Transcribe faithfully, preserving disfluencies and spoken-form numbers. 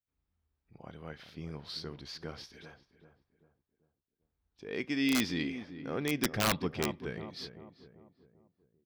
Why do I feel so disgusted? Take it easy. No need to complicate things.